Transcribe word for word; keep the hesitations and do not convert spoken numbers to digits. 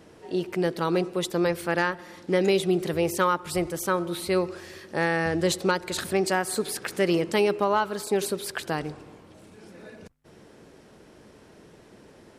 e que naturalmente depois também fará na mesma intervenção a apresentação do seu, uh, das temáticas referentes à Subsecretaria. Tem a palavra, senhor Subsecretário.